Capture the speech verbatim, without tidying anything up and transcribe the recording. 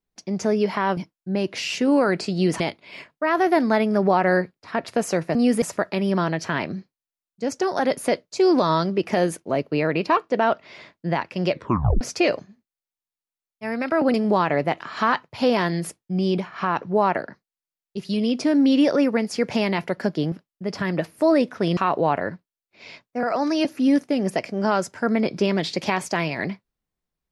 until you have, make sure to use it rather than letting the water touch the surface and use this for any amount of time. Just don't let it sit too long because, like we already talked about, that can get gross too. Now remember when in water that hot pans need hot water. If you need to immediately rinse your pan after cooking, the time to fully clean hot water. There are only a few things that can cause permanent damage to cast iron.